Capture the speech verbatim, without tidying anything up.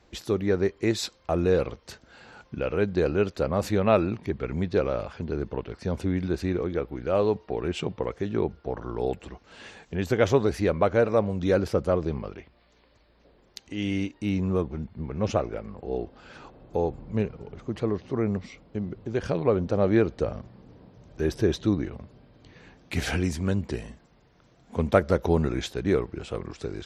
Historia de EsAlert, la red de alerta nacional que permite a la gente de Protección Civil decir, oiga, cuidado por eso, por aquello, por lo otro. En este caso decían, va a caer la Mundial esta tarde en Madrid. Y, y no, no salgan. O, o mira, escucha los truenos. He dejado la ventana abierta de este estudio, que felizmente contacta con el exterior. Ya saben ustedes